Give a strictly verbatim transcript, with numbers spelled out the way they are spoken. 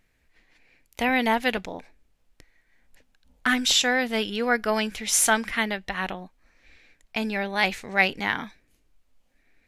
They're inevitable. I'm sure that you are going through some kind of battle in your life right now.